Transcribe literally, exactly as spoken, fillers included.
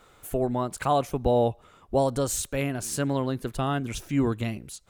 four months. College football, while it does span a similar length of time, there's fewer games.